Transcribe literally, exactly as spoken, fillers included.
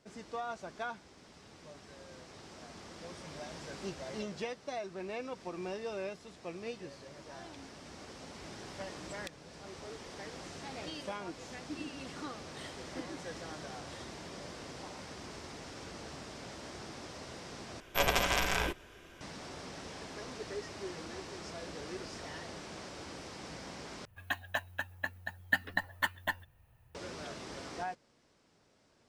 situadas acá. Y inyecta el veneno por medio de estos colmillos. Tranquilo, tranquilo.